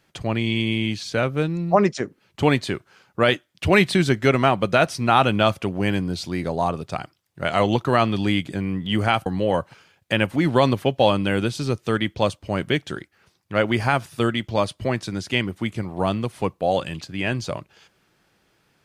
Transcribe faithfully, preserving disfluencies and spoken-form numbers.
twenty-seven? twenty-two. twenty-two, right? twenty-two is a good amount, but that's not enough to win in this league a lot of the time. Right? I'll look around the league, and you have or more. And if we run the football in there, this is a thirty-plus point victory. Right? We have thirty-plus points in this game if we can run the football into the end zone.